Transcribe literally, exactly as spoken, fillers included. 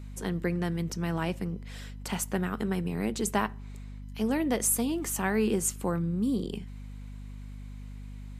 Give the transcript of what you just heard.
and bring them into my life and test them out in my marriage, is that I learned that saying sorry is for me.